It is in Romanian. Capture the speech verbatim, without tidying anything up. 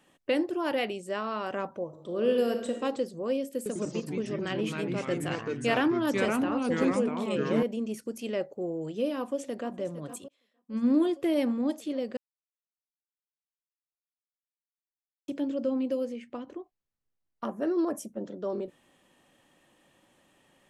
Pentru a realiza raportul, ce faceți voi este să vorbiți cu jurnaliști din toată țara. Iar anul acesta, cuvântul cheie din discuțiile cu ei a fost legat de emoții. Multe emoții legate pentru două mii douăzeci și patru? Avem emoții pentru două mii